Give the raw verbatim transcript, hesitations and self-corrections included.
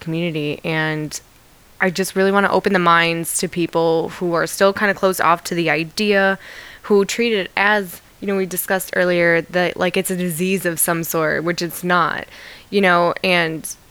community. And I just really want to open the minds to people who are still kind of closed off to the idea, who treat it as, you know, we discussed earlier that like it's a disease of some sort, which it's not, you know, and